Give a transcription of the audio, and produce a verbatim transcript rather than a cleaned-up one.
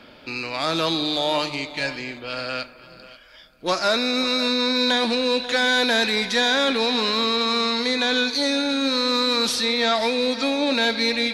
على الله كذبا وأنه كان رجال من الإنس يعوذون برجال